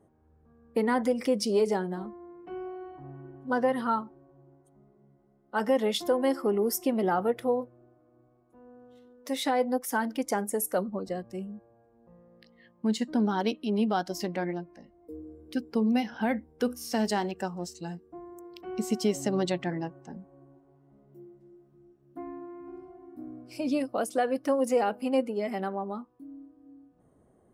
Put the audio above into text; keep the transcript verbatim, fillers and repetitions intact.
बिना दिल के जिए जाना। मगर हाँ, अगर रिश्तों में खुलूस की मिलावट हो तो शायद नुकसान के चांसेस कम हो जाते हैं। मुझे तुम्हारी इन्हीं बातों से डर लगता है, जो तुम में हर दुख सह जाने का हौसला है। इसी चीज से मुझे डर लगता है। ये हौसला भी तो मुझे आप ही ने दिया है ना मामा।